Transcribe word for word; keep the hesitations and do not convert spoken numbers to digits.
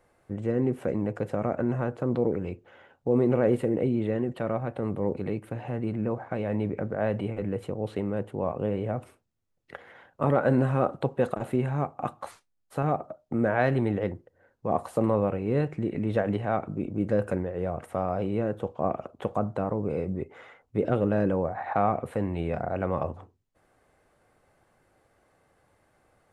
الجانب فإنك ترى أنها تنظر إليك، ومن رأيت من أي جانب تراها تنظر إليك. فهذه اللوحة يعني بأبعادها التي رسمت وغيرها أرى أنها طبق فيها أقصى معالم العلم وأقصى النظريات ل- لجعلها ب- بذاك المعيار. فهي تق- تقدر ب- ب- بأغلى لوحة فنية على ما أظن.